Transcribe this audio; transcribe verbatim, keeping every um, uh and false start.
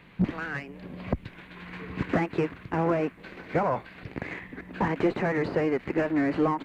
Line. Thank you. I'll wait. Hello. I just heard her say that the governor has lost